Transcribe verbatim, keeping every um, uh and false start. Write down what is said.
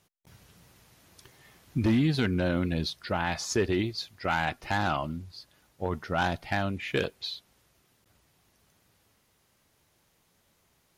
These are known as dry cities, dry towns, or dry townships.